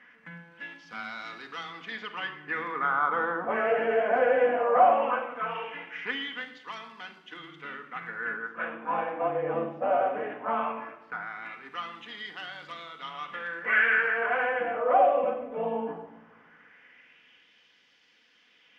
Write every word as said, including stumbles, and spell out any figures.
Sally Brown, she's a bright new ladder. Hey, hey, roll and go. She drinks rum and chews tobacco. Spend my money on Sally Brown. Sally Brown, she has a daughter. Hey, hey, roll and go.